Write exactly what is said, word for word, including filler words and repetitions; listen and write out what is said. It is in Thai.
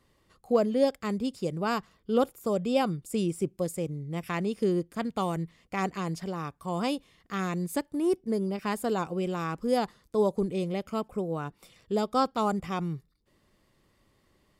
ควรเลือกอันที่เขียนว่าลดโซเดียม สี่สิบเปอร์เซ็นต์ นะคะนี่คือขั้นตอนการอ่านฉลากขอให้อ่านสักนิดนึงนะคะสละเวลาเพื่อตัวคุณเองและครอบครัวแล้วก็ตอนทำ